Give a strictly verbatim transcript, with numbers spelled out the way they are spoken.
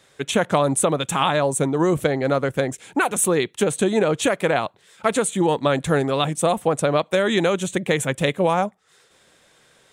check on some of the tiles and the roofing and other things. Not to sleep, just to, you know, check it out. I just, you won't mind turning the lights off once I'm up there, you know, just in case I take a while.